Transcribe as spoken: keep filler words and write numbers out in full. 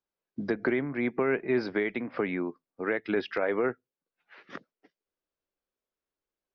The Grim Reaper is waiting for you, reckless driver!